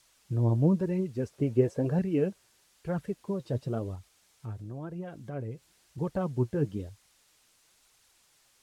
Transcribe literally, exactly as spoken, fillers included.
ᱱᱚᱣᱟ ᱢᱩᱫᱽᱨᱮ ᱡᱟᱹᱥᱛᱤ ᱜᱮ ᱥᱟᱸᱜᱷᱟᱨᱤᱭᱟᱹ ᱴᱨᱟᱯᱷᱤᱠ ᱠᱚ ᱪᱟᱪᱞᱟᱣᱼᱟ ᱟᱨ ᱱᱚᱣᱟ ᱨᱮᱭᱟᱜ ᱫᱟᱲᱮ ᱜᱚᱴᱟ ᱵᱩᱴᱟᱹ ᱜᱮᱭᱟ ᱾